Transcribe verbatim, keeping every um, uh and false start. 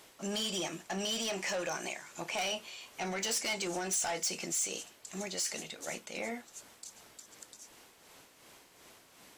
medium, a medium coat on there, okay? And we're just going to do one side so you can see. And we're just going to do it right there.